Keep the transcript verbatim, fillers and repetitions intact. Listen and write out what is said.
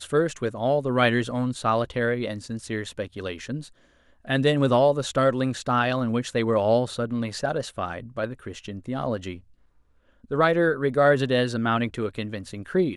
first with all the writer's own solitary and sincere speculations, and then with all the startling style in which they were all suddenly satisfied by the Christian theology. The writer regards it as amounting to a convincing creed,